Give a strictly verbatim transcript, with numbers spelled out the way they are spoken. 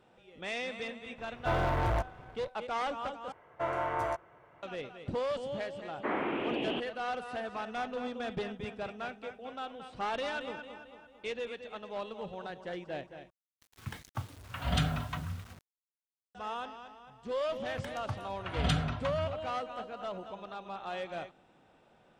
मैं बेनती करना कि अकाल तख्त ठोस फैसला और जथेदार सहबाना नूं भी मैं बेनती करना कि उन्हां नूं सारिआं नूं इहदे विच इनवॉल्व होना चाहिए है। जो फैसला सुनाउणगे, जो अकाल तख्त दा हुक्मनामा आएगा,